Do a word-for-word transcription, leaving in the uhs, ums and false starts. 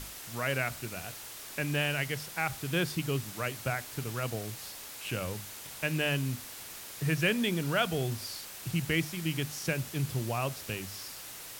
right after that. And then I guess after this, he goes right back to the Rebels show. And then his ending in Rebels, he basically gets sent into wild space